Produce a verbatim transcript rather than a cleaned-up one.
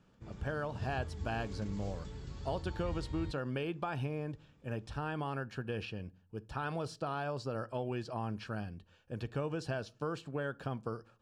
Apparel, hats, bags, and more. Altacovis boots are made by hand in a time-honored tradition with timeless styles that are always on trend. And Tecovas has first wear comfort